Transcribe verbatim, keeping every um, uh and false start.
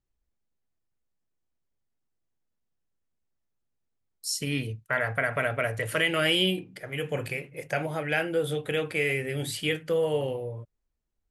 Sí, para, para, para, para, te freno ahí, Camilo, porque estamos hablando, yo creo que de un cierto